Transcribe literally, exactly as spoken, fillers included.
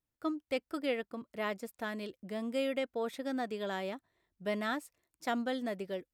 വടക്കും തെക്കുകിഴക്കും രാജസ്ഥാനിൽ ഗംഗയുടെ പോഷകനദികളായ ബനാസ്, ചമ്പൽ നദികൾ